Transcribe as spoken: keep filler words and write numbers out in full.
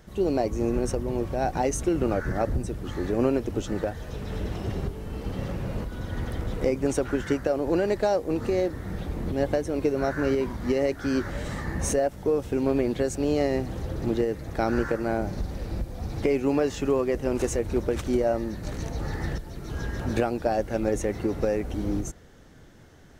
To the magazine में सब लोगों का I still do not know, आप उनसे पूछ लीजिए, उन्होंने तो कुछ नहीं कहा। एक दिन सब कुछ ठीक था, उन्होंने कहा उनके मेरे ख्याल से उनके दिमाग में ये ये है कि सैफ को फिल्मों में इंटरेस्ट नहीं है, मुझे काम नहीं करना। कई रूमर्स शुरू हो गए थे उनके सेट के ऊपर कि ड्रंक आया था मेरे सेट के ऊपर कि